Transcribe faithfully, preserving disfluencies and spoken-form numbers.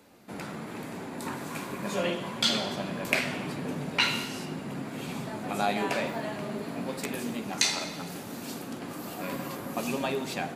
Sorry. Ano ko sana nagkakaroon? Malayo pa eh. Ang kutsilyo yung nasa harap na. Pag lumayo siya,